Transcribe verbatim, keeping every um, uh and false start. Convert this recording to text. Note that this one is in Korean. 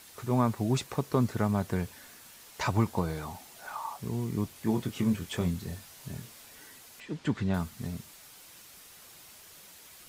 그동안 보고 싶었던 드라마들 다 볼 거예요. 야, 요, 요, 요것도 기분 좋죠, 이제. 네. 쭉쭉 그냥, 네.